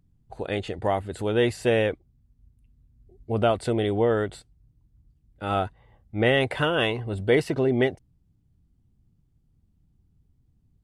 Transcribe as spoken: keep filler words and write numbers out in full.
ancient prophets, where they said, without too many words, uh, mankind was basically meant